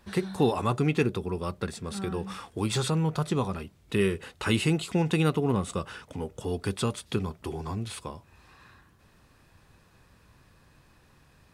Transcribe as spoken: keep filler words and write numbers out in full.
結構甘く見てるところがあったりしますけど、はい、お医者さんの立場から言って大変基本的なところなんですが、この高血圧っていうのはどうなんですか？